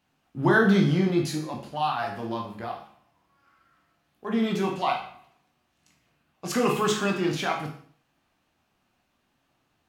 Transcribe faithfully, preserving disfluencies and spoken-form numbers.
Where do you need to apply the love of God? Where do you need to apply it? Let's go to First Corinthians chapter